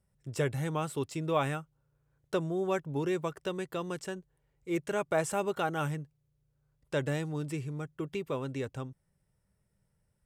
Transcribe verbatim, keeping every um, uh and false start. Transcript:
जॾहिं मां सोचींदो आहियां त मूं वटि बुरे वक़्त में कमु अचनि एतिरा पैसा बि कान आहिनि, तॾहिं मुंहिंजी हिमत टुटी पवंदी अथमि।